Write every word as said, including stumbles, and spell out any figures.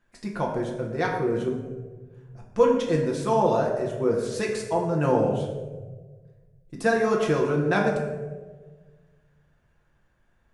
sixty copies of the aphorism, a punch in the solar is worth six on the nose. You tell your children never to